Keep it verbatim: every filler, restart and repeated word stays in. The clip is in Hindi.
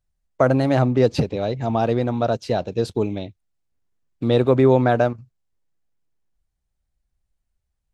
पढ़ने में हम भी अच्छे थे भाई, हमारे भी नंबर अच्छे आते थे स्कूल में। मेरे को भी वो मैडम।